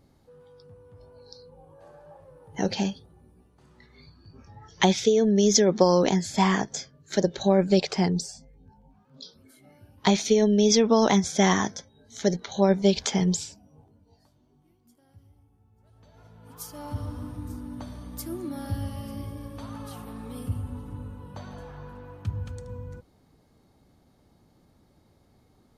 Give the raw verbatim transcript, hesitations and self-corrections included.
Okay. I feel miserable and sad for the poor victims. I feel miserable and sad for the poor victims. It's all too much for me.